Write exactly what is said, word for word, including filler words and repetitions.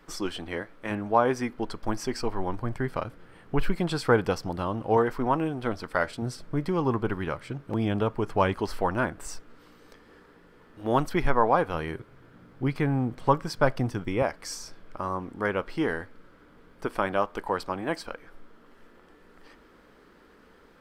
solution here, and y is equal to zero point six over one point three five, which we can just write a decimal down, or if we want it in terms of fractions, we do a little bit of reduction, and we end up with y equals four ninths. Once we have our y value, we can plug this back into the x um, right up here to find out the corresponding x value.